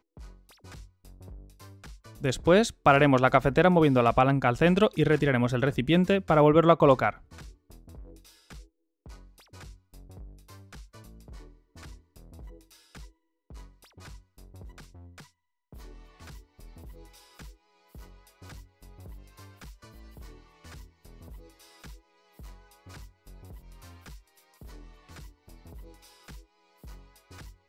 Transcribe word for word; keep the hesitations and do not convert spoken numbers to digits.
Después, pararemos la cafetera moviendo la palanca al centro y retiraremos el recipiente para volverlo a colocar.